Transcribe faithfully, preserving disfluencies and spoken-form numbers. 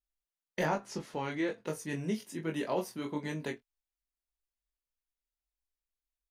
Er hat zur Folge, dass wir nichts über die Auswirkungen der